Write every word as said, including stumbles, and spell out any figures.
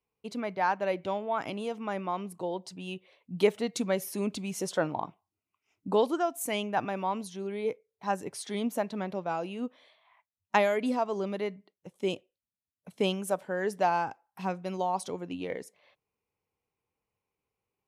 to my dad that I don't want any of my mom's gold to be gifted to my soon-to-be sister-in-law. Goes without saying that my mom's jewelry has extreme sentimental value. I already have a limited thi- things of hers that have been lost over the years.